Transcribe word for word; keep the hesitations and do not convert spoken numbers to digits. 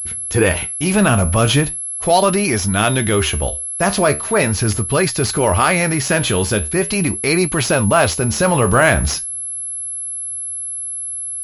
Today, even on a budget, quality is non-negotiable. That's why Quince is the place to score high-end essentials at fifty to eighty percent less than similar brands.